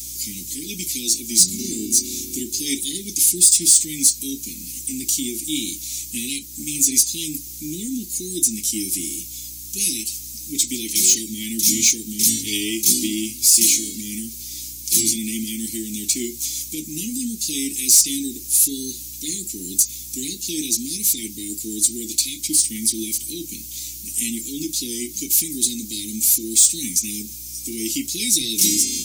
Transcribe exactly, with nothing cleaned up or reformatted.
kind of partly because of these chords that are played all with the first two strings open in the key of E. Now that means that he's playing normal chords in the key of E, but, which would be like F sharp minor, G sharp minor, A, B, C sharp minor, there's an A minor here and there too, but none of them are played as standard full bar chords. They're all played as modified bar chords where the top two strings are left open, and you only play, put fingers on the bottom four strings. Now, the way he plays all of these